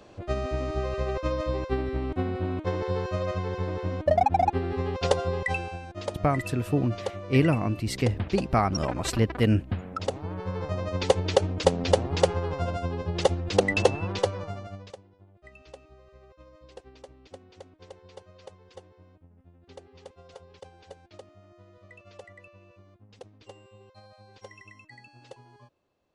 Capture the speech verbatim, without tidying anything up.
barns telefon, eller om de skal bede barnet om at slette den.